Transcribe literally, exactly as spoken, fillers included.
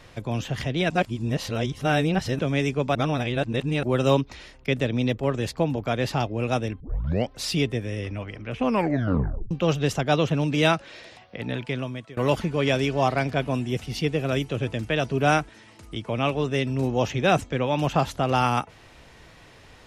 La Consejería de Guinness la izada de Centro Médico para no de acuerdo que termine por desconvocar esa huelga del siete de noviembre. Son algunos puntos destacados en un día en el que lo meteorológico, ya digo, arranca con diecisiete graditos de temperatura y con algo de nubosidad, pero vamos hasta la